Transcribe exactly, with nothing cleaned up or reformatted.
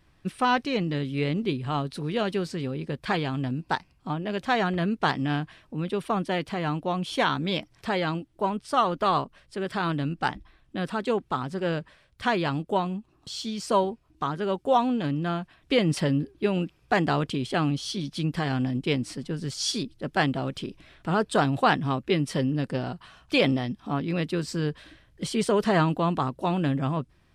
发电的原理哈，主要就是有一个太阳能板啊，那个太阳能板呢，我们就放在太阳光下面，太阳光照到这个太阳能板，那它就把这个太阳光吸收，把这个光能呢变成用半导体，像矽晶太阳能电池，就是矽的半导体，把它转换哈变成那个电能哈，因为就是吸收太阳光，把光能然后